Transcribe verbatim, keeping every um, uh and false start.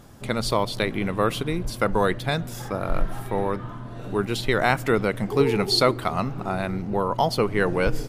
Kennesaw State University. It's February tenth. Uh, for we're just here after the conclusion of SoCon, and we're also here with